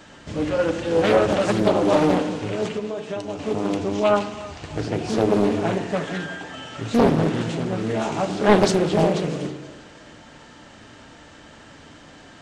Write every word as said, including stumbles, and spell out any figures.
وجعل فيها رحمة الله وأنتم ما شاء الله كنتم ثواب عن التوحيد شوف